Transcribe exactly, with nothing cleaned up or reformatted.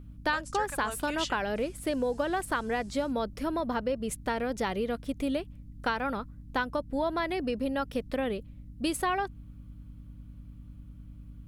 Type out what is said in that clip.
ତାଙ୍କ ଶାସନ କାଳରେ ସେ ମୋଗଲ ସାମ୍ରାଜ୍ୟ ମଧ୍ୟମ ଭାବେ ବିସ୍ତାର ଜାରି ରଖିଥିଲେ କାରଣ ତାଙ୍କ ପୁଅମାନେ ବିଭିନ୍ନ କ୍ଷେତ୍ରରେ ବିଶାଳ